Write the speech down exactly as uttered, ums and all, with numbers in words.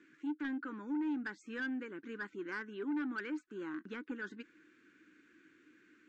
citan como una invasión de la privacidad y una molestia, ya que los